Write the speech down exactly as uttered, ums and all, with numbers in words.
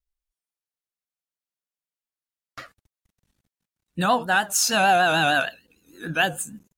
No, that's uh, that's